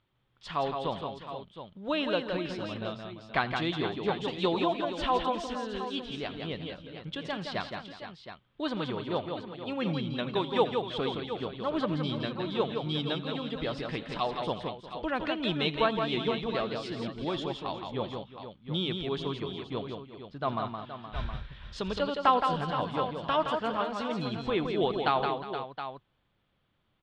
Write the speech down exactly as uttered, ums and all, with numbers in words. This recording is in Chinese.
操纵，为了可以什么呢？感觉有用，所以有用跟操纵是一体两面的。你就这样想，为什么有用？因为你能够用，所以有用。那为什么你能够用？你能够用就表示可以操纵，不然跟你没关，你也用不了的事，你不会说好用，你也不会说有用，知道吗？什么叫做刀子很好用？刀子很好用是因为你会握刀。